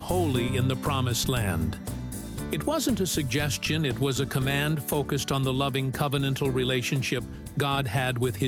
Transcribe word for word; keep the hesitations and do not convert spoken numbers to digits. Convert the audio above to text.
wholly in the Promised Land. It wasn't a suggestion, it was a command focused on the loving covenantal relationship God had with His